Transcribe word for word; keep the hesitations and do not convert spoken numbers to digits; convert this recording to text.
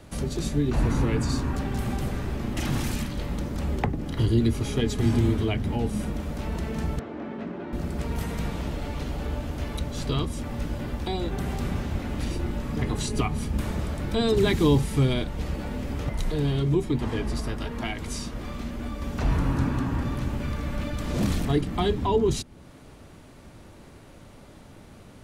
It just really frustrates. It really frustrates when you do it lack of stuff. Uh, lack of stuff. Uh, lack of uh, uh, movement abilities that I packed. Like, I'm almost